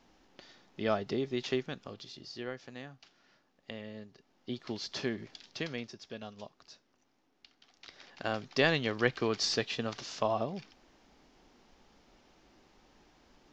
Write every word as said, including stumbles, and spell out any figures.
the I D of the achievement. I'll just use zero for now, and equals two. two means it's been unlocked. Um, down in your records section of the file,